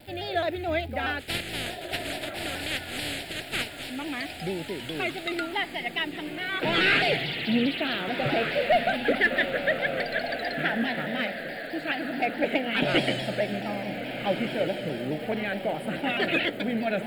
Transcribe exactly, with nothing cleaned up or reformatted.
ที่นี่เลยพี่หนุ่ยด่าบ้างไหมดูสิดูใครจะไปรู้ล่ะศัลยกรรมทางหน้านิ้วสาวมันจะเพ็กถามใหม่ถามใหม่ผู้ชายสเปคเป็นยังไงสเปคไม่ต้องเอาที่เจอแล้วถูกคนงานก่อสร้างวินมอเตอร์